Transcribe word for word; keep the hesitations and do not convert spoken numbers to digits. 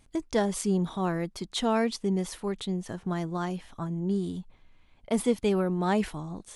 It does seem hard to charge the misfortunes of my life on me, as if they were my fault.